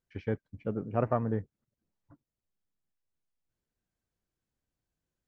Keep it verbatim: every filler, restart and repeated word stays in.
شاشات، مش قادر، مش عارف اعمل ايه.